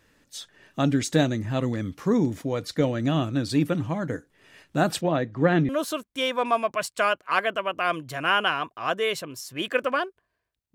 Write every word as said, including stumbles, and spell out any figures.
Understanding how to improve what's going on is even harder. That's why granular अनुसृत्यैव मम पश्चात् आगतवतां जनानाम् आदेशं स्वीकृतवान्